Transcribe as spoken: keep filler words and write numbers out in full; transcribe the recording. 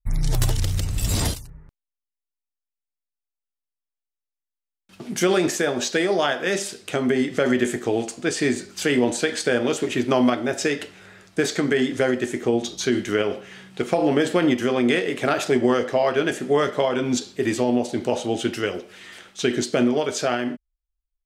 Drilling stainless steel like this can be very difficult. This is three one six stainless, which is non-magnetic. This can be very difficult to drill. The problem is when you're drilling it, it can actually work harden. If it work hardens, it is almost impossible to drill. So you can spend a lot of time